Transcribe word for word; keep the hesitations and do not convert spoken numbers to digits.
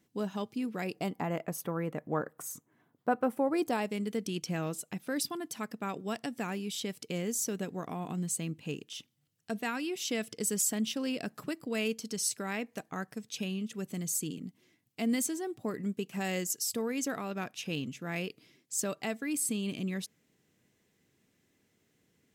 will help you write and edit a story that works. But before we dive into the details, I first want to talk about what a value shift is so that we're all on the same page. A value shift is essentially a quick way to describe the arc of change within a scene. And this is important because stories are all about change, right? So every scene in your